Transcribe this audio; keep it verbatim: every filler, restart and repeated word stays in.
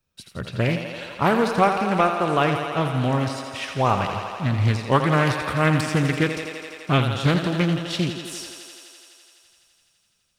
For today, I was talking about the life of Morris Schwabe and his organized crime syndicate of gentlemen cheats.